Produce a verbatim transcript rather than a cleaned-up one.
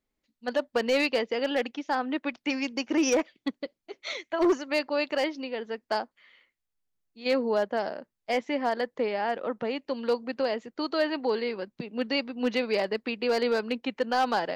मतलब बने भी कैसे, अगर लड़की सामने पिटती हुई दिख रही है तो उसमें कोई क्रश नहीं कर सकता। ये हुआ था। ऐसे हालत थे यार। और भाई तुम लोग भी तो ऐसे, तू तो ऐसे बोले ही मत। पी- मुझे भी मुझे भी याद है पीटी वाली मैम ने कितना मारा